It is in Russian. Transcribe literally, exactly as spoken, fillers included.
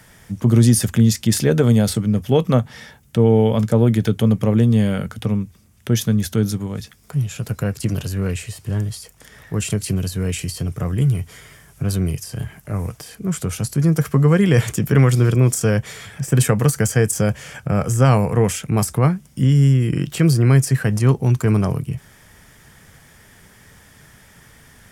погрузиться в клинические исследования, особенно плотно, то онкология – это то направление, о котором точно не стоит забывать. Конечно, такая активно развивающаяся специальность, очень активно развивающееся направление, разумеется. Вот. Ну что ж, о студентах поговорили, теперь можно вернуться. Следующий вопрос касается э, ЗАО «Рош Москва» и чем занимается их отдел онкоиммунологии.